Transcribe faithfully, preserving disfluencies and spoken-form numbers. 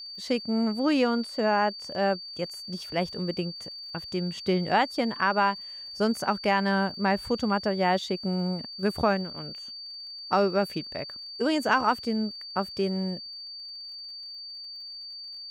schicken, wo ihr uns hört. Äh, jetzt nicht vielleicht unbedingt auf dem stillen Örtchen, aber sonst auch gerne mal Fotomaterial schicken. Wir freuen uns auch über Feedback. Übrigens auch auf den, auf den